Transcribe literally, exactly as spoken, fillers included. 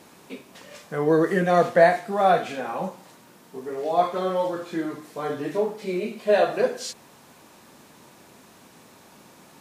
And we're in our back garage now. We're going to walk on over to my little teeny cabinets.